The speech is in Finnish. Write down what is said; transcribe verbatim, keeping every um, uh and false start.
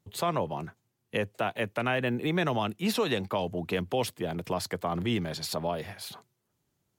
sanovan, että, että näiden nimenomaan isojen kaupunkien postiäänet lasketaan viimeisessä vaiheessa.